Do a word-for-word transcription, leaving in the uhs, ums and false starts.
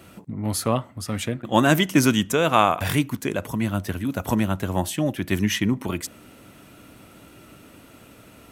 Bonsoir, bonsoir Michel. On invite les auditeurs à réécouter la première interview, ta première intervention. Tu étais venu chez nous pour expliquer